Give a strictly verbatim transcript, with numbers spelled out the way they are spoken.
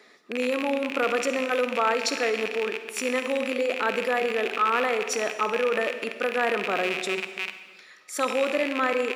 നിയമവും പ്രവചനങ്ങളും വായിച്ചു കഴിഞ്ഞപ്പോൾ സിനഗോഗിലെ അധികാരികൾ ആളയച്ച് അവരോട് ഇപ്രകാരം പറയിച്ചു: സഹോദരന്മാരെ,